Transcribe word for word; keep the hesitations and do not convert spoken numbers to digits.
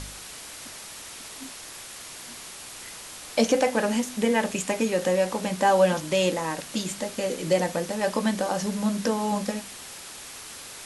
Es que te acuerdas del artista que yo te había comentado, bueno, de la artista que, de la cual te había comentado hace un montón,